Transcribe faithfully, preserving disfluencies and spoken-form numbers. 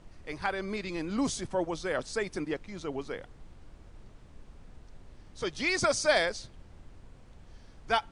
and had a meeting, and Lucifer was there. Satan, the accuser, was there. So Jesus says that